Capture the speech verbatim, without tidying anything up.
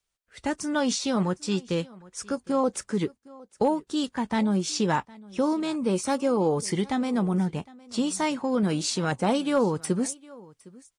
二つの石を用いて、スクプを作る。大きい型の石は、表面で作業をするためのもので、小さい方の石は材料を潰す。